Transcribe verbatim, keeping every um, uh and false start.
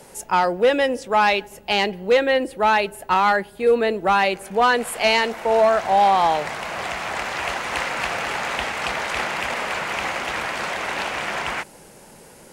are women's rights, and women's rights are human rights once and for all.